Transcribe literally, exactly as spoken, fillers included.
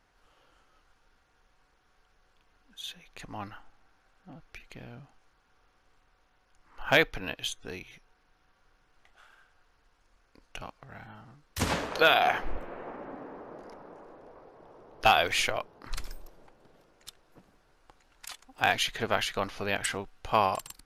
Let's see, come on. Up you go. I'm hoping it's the dot around there. That I was shot. I actually could have actually gone for the actual part